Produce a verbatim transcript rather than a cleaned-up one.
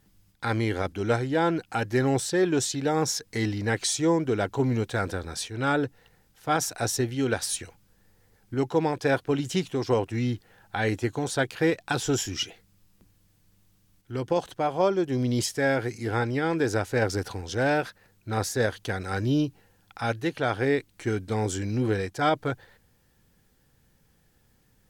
Amir Abdollahian a dénoncé le silence et l'inaction de la communauté internationale face à ces violations. Le commentaire politique d'aujourd'hui a été consacré à ce sujet. Le porte-parole du ministère iranien des Affaires étrangères, Nasser Kanani, a déclaré que dans une nouvelle étape,